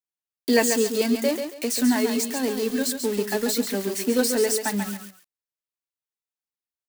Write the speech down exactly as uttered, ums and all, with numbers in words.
La siguiente es una lista de libros publicados y traducidos al español.